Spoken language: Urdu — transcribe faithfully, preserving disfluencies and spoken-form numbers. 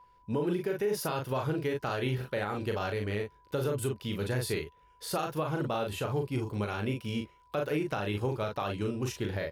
مملکت ساتواہن کے تاریخ قیام کے بارے میں تذبذب کی وجہ سے ساتواہن بادشاہوں کی حکمرانی کی قطعی تاریخوں کا تعین مشکل ہے۔